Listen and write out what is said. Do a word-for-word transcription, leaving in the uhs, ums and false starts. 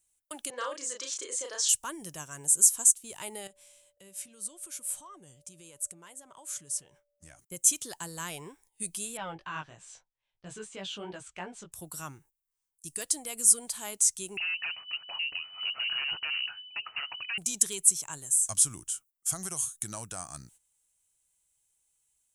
Und genau diese Dichte ist ja das Spannende daran. Es ist fast wie eine äh, philosophische Formel, die wir jetzt gemeinsam aufschlüsseln. Ja. Der Titel allein, Hygeia und Ares, das ist ja schon das ganze Programm. Die Göttin der Gesundheit gegen... Die dreht sich alles. Absolut. Fangen wir doch genau da an.